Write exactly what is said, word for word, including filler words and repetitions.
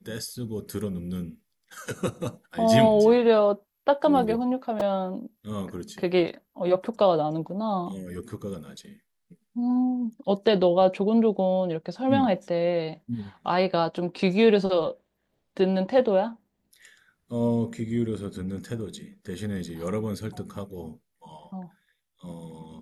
떼쓰고 들어 눕는 알지 어, 뭔지? 오히려 따끔하게 오히려 훈육하면 어 그렇지. 그게 어, 역효과가 나는구나. 어 역효과가 나지. 음, 어때? 너가 조곤조곤 이렇게 음. 설명할 때 음. 아이가 좀 귀 기울여서 듣는 태도야? 어, 귀 기울여서 듣는 태도지. 대신에 이제 여러 번 설득하고, 어, 어, 어,